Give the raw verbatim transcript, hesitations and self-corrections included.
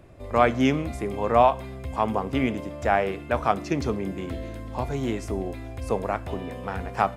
รอยยิ้มเสียงหัวเราะความหวังที่มีในจิตใจและความชื่นชมยินดีเพราะพระเยซูทรงรักคุณอย่างมากนะครับ